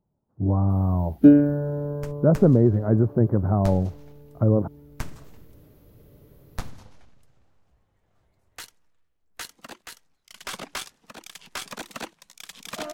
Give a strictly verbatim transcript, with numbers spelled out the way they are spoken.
Wow. That's amazing. I just think of how I love